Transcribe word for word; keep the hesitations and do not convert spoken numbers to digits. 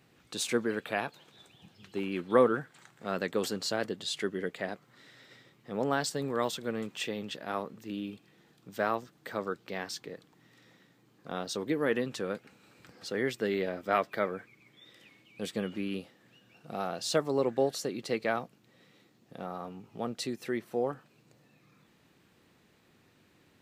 distributor cap, the rotor uh, that goes inside the distributor cap. And one last thing, we're also going to change out the valve cover gasket. Uh, so we'll get right into it. So here's the uh, valve cover. There's going to be uh, several little bolts that you take out. Um, one, two, three, four.